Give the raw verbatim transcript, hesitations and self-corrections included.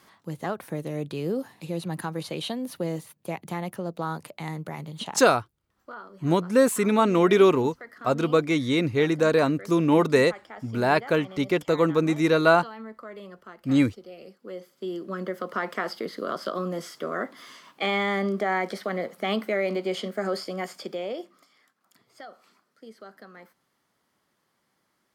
Without further ado, here's my conversations with da- Danica LeBlanc and Brandon Schaff. ಮೊದಲೇ cinema ನೋಡಿರೋರು ಅದ್ರ ಬಗ್ಗೆ ಏನ್ ಹೇಳಿದ್ದಾರೆ ಅಂತಲೂ ನೋಡ್ದೆ ಬ್ಲ್ಯಾಕ್ ಅಲ್ಲಿ ಟಿಕೆಟ್ ತಗೊಂಡ್ ಬಂದಿದ್ದೀರಲ್ಲ ನೀವು. And I uh, just want to thank Variant Edition for hosting us today. So, please welcome my